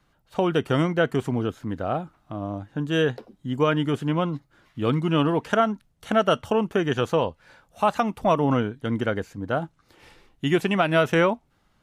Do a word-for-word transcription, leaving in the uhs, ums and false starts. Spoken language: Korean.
서울대 경영대학 교수 모셨습니다. 어, 현재 이관희 교수님은 연구년으로 캐난, 캐나다 토론토에 계셔서 화상통화로 오늘 연결하겠습니다. 이 교수님 안녕하세요.